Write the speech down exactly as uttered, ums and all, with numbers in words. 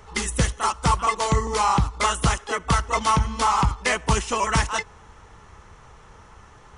Bissexta acaba agora, vazaste pra tua mamá, depois choraste.